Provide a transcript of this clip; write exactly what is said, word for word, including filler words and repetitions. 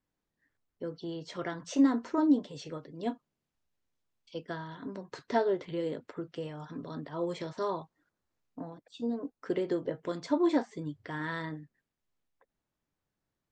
여기 저랑 친한 프로님 계시거든요. 제가 한번 부탁을 드려 볼게요. 한번 나오셔서 어 치는 그래도 몇 번 쳐 보셨으니깐